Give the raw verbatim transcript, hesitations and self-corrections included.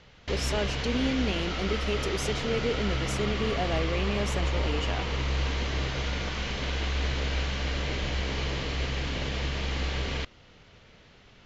The Sogdian name indicates it was situated in the vicinity of Iranian Central Asia.